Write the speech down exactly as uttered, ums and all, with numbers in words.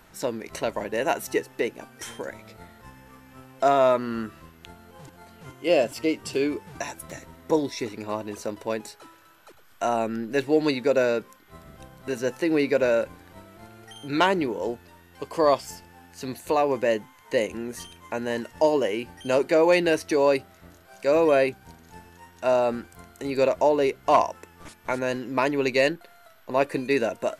some clever idea. That's just being a prick. Um, yeah, Skate two, that's, that's bullshitting hard in some points. Um, there's one where you've got to, there's a thing where you've got to manual across some flower bed things, and then ollie, no, go away Nurse Joy, go away, um, and you got to ollie up, and then manual again, and I couldn't do that, but